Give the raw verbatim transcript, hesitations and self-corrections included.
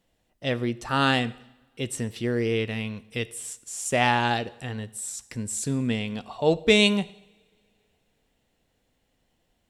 Every time it's infuriating, it's sad, and it's consuming, hoping